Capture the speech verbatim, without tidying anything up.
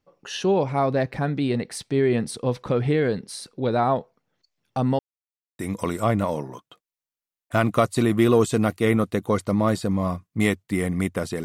sure how there can be an experience of coherence without a Ting oli aina ollut. Hän katseli viloisena keinotekoista maisemaa, miettien mitä se